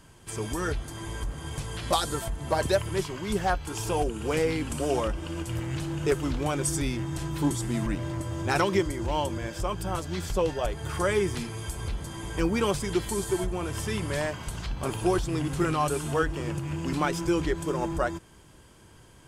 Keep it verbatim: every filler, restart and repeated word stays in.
So we're, by the by definition, we have to sow way more if we want to see fruits be reaped. Now don't get me wrong, man. Sometimes we sow like crazy and we don't see the fruits that we want to see, man. Unfortunately, we put in all this work and we might still get put on practice.